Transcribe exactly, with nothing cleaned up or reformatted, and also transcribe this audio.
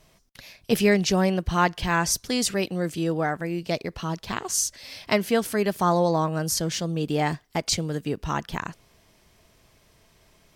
If you're enjoying the podcast, please rate and review wherever you get your podcasts, and feel free to follow along on social media at Tomb of the View Podcast.